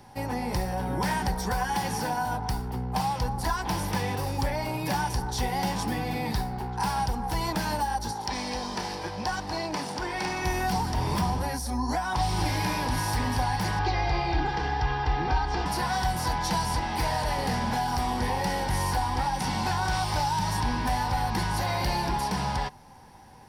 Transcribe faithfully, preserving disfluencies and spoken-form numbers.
In the air, when it dries up, all the darkness fade away. Does it change me? I don't think that I just feel that nothing is real. All this around me seems like a game. But sometimes I just forget it about it. Sunrise above us will never be tamed.